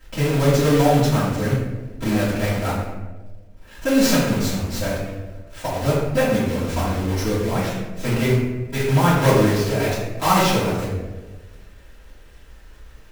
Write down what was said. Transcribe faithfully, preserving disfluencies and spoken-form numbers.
King waited a long time for him, but he never came back. Then the second son said, Father, let me go and find the water of life, thinking, if my brother is dead, I shall have him.